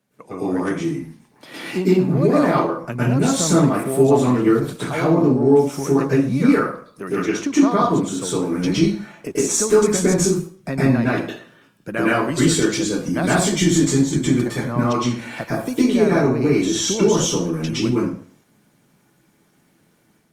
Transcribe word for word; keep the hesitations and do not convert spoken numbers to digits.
O R G. In one hour, enough sunlight falls on the Earth to power the world for a year. There are just two problems with solar energy. It's still expensive and night. But now researchers at the Massachusetts Institute of Technology have figured out a way to store solar energy when